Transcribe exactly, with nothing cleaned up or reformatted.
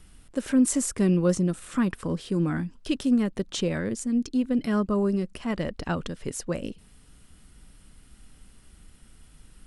The Franciscan was in a frightful humor, kicking at the chairs and even elbowing a cadet out of his way.